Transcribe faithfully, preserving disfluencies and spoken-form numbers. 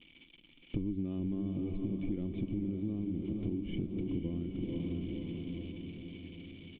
To známá a vlastně otvírám se tomu neznámý. To už je taková, je taková.